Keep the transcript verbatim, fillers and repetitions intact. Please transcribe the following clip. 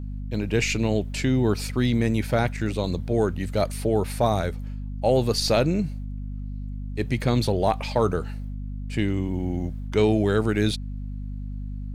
an additional two or three manufacturers on the board, you've got four or five, all of a sudden it becomes a lot harder to go wherever it is